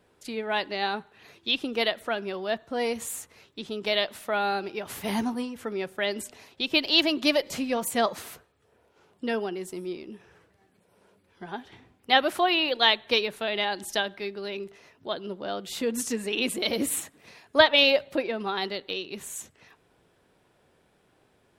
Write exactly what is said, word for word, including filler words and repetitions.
to you right now. You can get it from your workplace. You can get it from your family, from your friends. You can even give it to yourself. No one is immune, right? Now, before you like get your phone out and start Googling what in the world Shoulds disease is, let me put your mind at ease.